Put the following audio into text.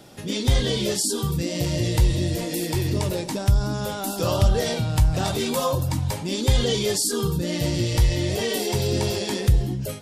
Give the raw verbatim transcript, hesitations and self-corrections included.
Minyele Yesume Toreka Tore Kabiwo Minyele Yesume